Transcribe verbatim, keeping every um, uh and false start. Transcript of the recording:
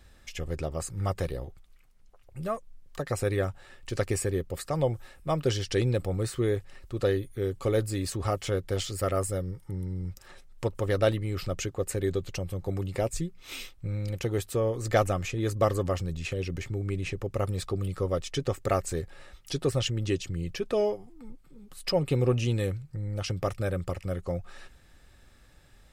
dla Was materiał. No, taka seria, czy takie serie powstaną. Mam też jeszcze inne pomysły. Tutaj koledzy i słuchacze też zarazem podpowiadali mi już na przykład serię dotyczącą komunikacji, czegoś, co zgadzam się, jest bardzo ważne dzisiaj, żebyśmy umieli się poprawnie skomunikować, czy to w pracy, czy to z naszymi dziećmi, czy to z członkiem rodziny, naszym partnerem, partnerką.